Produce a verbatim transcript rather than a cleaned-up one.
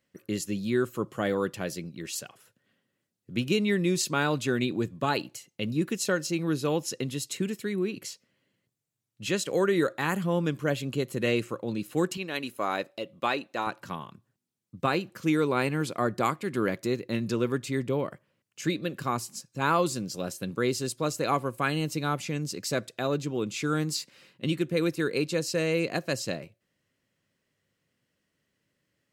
is the year for prioritizing yourself. Begin your new smile journey with Byte, and you could start seeing results in just two to three weeks. Just order your at-home impression kit today for only fourteen ninety-five at byte dot com. Byte clear liners are doctor-directed and delivered to your door. Treatment costs thousands less than braces, plus they offer financing options, accept eligible insurance, and you could pay with your H S A, F S A.